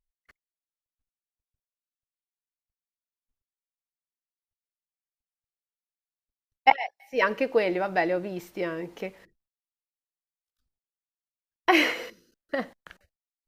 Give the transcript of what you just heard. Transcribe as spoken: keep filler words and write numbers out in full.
Eh, sì, anche quelli, vabbè, li ho visti anche.